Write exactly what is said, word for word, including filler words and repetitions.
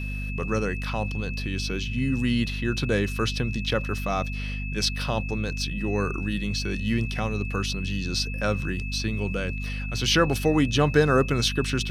but rather a compliment to you. So as you read here today, First Timothy chapter five, this complements your reading so that you encounter the person of Jesus every single day. Uh, so Cheryl, before we jump in or open the scriptures to